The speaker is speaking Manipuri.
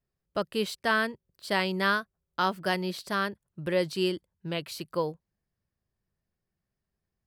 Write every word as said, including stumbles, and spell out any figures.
Pakistan, China, Afghanistan, Brazil, Mexico.